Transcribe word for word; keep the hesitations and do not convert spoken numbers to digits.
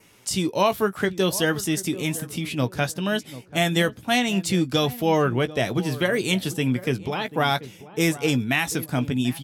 to offer crypto services to institutional customers, and they're planning to go forward with that, which is very interesting because BlackRock is a massive company. If